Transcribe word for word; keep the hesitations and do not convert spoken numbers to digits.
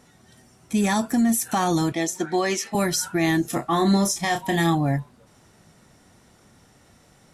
The alchemist followed as the boy's horse ran for almost half an hour.